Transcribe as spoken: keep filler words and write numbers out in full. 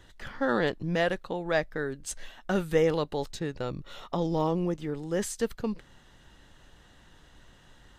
current medical records available to them, along with your list of complaints